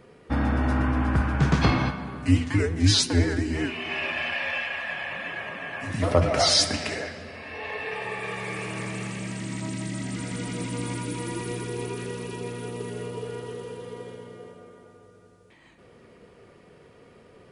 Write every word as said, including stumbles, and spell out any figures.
Biblie misterie di fantastiche.